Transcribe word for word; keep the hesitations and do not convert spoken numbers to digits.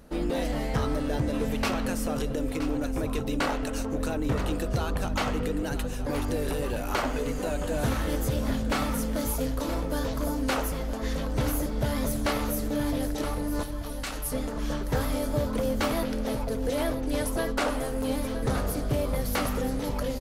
Ամելանը լուվի չակա, սաղի դեմքին մունակ մեկ է դիմակը Ուքանի երկին կտակը, արի գնանք մեր տեղերը, ամպերի տակը Ապրեցին ապնեց, պես եկում բակումից Высыпаясь вниз в электронном По его привет, это бред, не знакомый мне Но теперь на всю страну кричит